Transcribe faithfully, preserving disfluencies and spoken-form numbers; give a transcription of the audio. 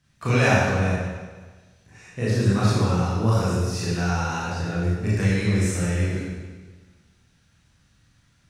קולע, קולע. יש לזה משהו, הרוח הזאת של המטיילים הישראלים.